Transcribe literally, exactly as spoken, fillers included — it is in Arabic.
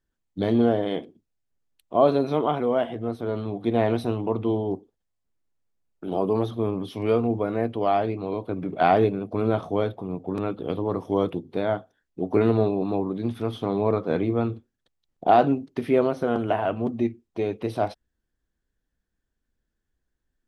مع ان اه زي نظام اهل واحد مثلا وكده، يعني مثلا برضو الموضوع مثلا كنا صبيان وبنات وعادي، الموضوع كان بيبقى عادي لان كلنا اخوات، كنا كلنا يعتبر اخوات وبتاع، وكلنا مو- مولودين في نفس العمارة تقريبا. قعدت فيها مثلا لمدة تسع